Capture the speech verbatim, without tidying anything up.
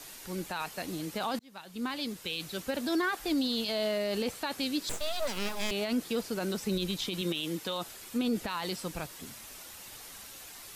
puntata. Niente, oggi va di male in peggio, perdonatemi, eh, l'estate è vicina e anch'io sto dando segni di cedimento mentale soprattutto.